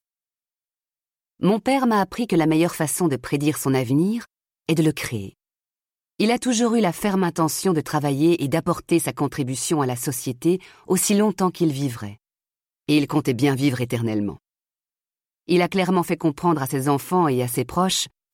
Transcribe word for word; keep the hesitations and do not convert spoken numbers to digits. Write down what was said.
Mon père m'a appris que la meilleure façon de prédire son avenir est de le créer. Il a toujours eu la ferme intention de travailler et d'apporter sa contribution à la société aussi longtemps qu'il vivrait. Et il comptait bien vivre éternellement. Il a clairement fait comprendre à ses enfants et à ses proches